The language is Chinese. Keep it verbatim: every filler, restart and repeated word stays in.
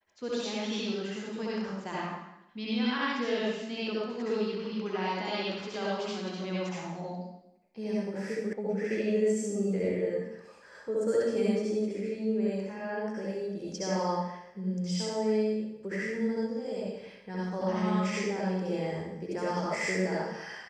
做甜品有的时候会很杂，明明按着那个步骤一步一步来，但也不知道为什么就没有成功。哎呀，我是我不是一个细腻的人，我做甜品只是因为它可以比较，嗯，稍微不是那么累，然后还能吃到一点比较好吃的。